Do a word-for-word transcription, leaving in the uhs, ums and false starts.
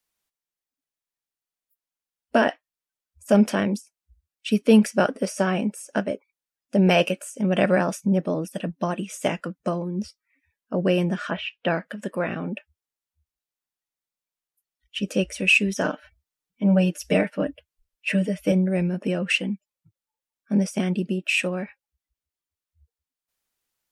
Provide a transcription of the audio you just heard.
But sometimes she thinks about the science of it, the maggots and whatever else nibbles at a body sack of bones away in the hushed dark of the ground. She takes her shoes off and wades barefoot through the thin rim of the ocean on the sandy beach shore.